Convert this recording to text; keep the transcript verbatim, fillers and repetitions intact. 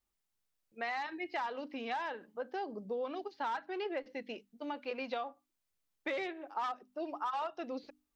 मैं भी चालू थी यार, मतलब दोनों को साथ में नहीं भेजती थी, तुम अकेली जाओ, फिर आ, तुम आओ तो दूसरे